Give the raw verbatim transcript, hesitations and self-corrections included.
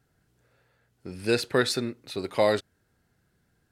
This person, so the cars